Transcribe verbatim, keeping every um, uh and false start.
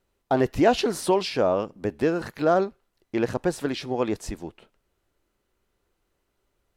הנטייה של סולשר בדרך כלל היא לחפש ולשמור על יציבות.